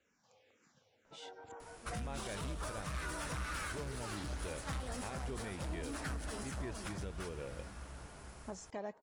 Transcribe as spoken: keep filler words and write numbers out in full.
Magali Fraga, jornalista, radiomaker e pesquisadora. As características